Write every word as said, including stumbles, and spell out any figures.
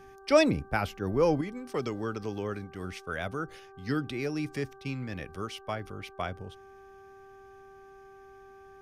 Join me, Pastor Will Whedon, for the Word of the Lord endures forever, your daily fifteen minute verse-by-verse Bible